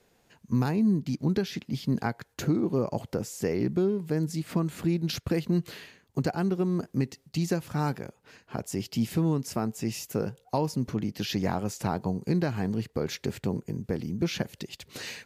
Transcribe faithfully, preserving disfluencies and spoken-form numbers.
Meinen die unterschiedlichen Akteure auch dasselbe, wenn sie von Frieden sprechen? Unter anderem mit dieser Frage hat sich die fünfundzwanzigste Außenpolitische Jahrestagung in der Heinrich-Böll-Stiftung in Berlin beschäftigt.